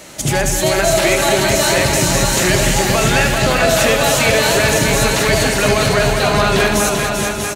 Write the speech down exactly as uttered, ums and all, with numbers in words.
Stress when I speak to me sex. Trip. If I left on a ship, see the dress, need some way to blow a breath on my lips.